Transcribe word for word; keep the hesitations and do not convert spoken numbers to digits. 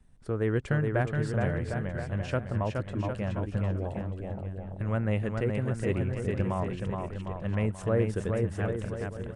So they returned so they back to Samaria, Samaria and shut the multitude again within a wall. And when they had taken the city, they demolished it, and made slaves of its inhabitants.